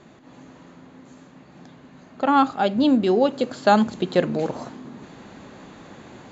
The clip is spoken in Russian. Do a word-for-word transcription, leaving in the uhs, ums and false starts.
крах одним биотик санкт петербург